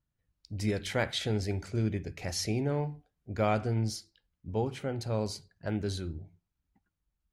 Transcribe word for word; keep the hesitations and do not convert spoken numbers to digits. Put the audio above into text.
The attractions included a casino, gardens, boat rentals and the zoo.